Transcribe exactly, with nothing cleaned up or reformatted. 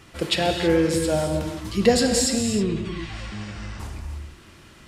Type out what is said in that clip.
The chapter is, um, he doesn't seem